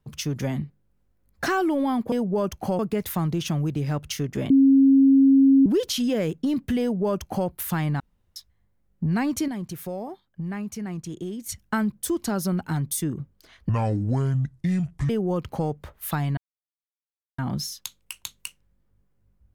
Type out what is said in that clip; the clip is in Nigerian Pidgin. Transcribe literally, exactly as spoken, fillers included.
children. Kalu Nwankwo World Cup get foundation wey dey help children. Which year im play World Cup final? nineteen ninety-four, nineteen ninety-eight, and two thousand two. Now when im play World Cup finals?